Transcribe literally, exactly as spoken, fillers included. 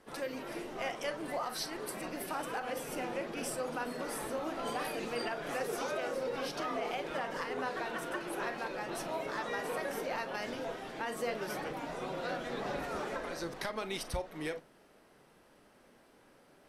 Natürlich äh, irgendwo aufs Schlimmste gefasst, aber es ist ja wirklich so, man muss so lachen, wenn dann plötzlich der so die Stimme ändert, einmal ganz tief, einmal ganz hoch, einmal sexy, einmal nicht, war sehr lustig. Also kann man nicht toppen hier.